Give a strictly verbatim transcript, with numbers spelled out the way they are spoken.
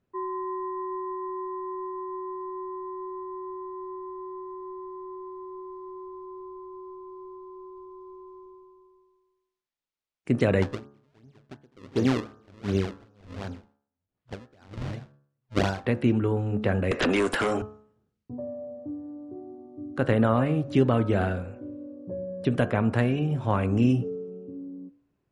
Kính chào đại chúng. Kính nhiều lành và trái tim luôn tràn đầy tình yêu thương. Có thể nói chưa bao giờ chúng ta cảm thấy hoài nghi